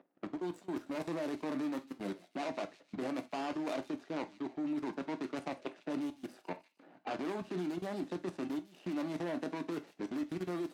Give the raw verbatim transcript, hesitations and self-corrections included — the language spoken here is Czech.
V budoucnu už mrazové rekordy nečinily. Naopak, během pádu arktického vzduchu můžou teploty klesat extrémně nízko. A vyloučený není ani přepisy nejnižší naměřené teploty z Litvínovy